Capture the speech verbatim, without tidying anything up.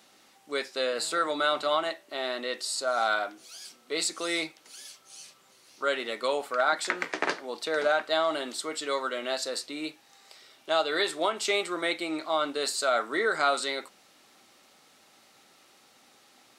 with the servo mount on it, and it's uh, basically ready to go for action. We'll tear that down and switch it over to an S S D. Now there is one change we're making on this uh, rear housing.